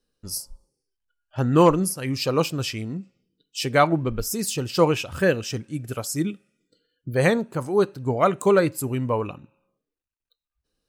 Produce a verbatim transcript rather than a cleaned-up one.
הנורנס היו שלוש נשים שגרו בבסיס של שורש אחר של יגדרסיל, והן קבעו את גורל כל היצורים בעולם.